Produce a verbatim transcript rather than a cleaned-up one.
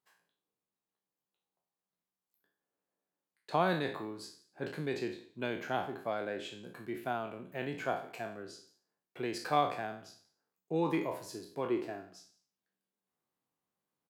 Tyre Nichols had committed no traffic violation that can be found on any traffic cameras, police car cams, or the officers' body cams.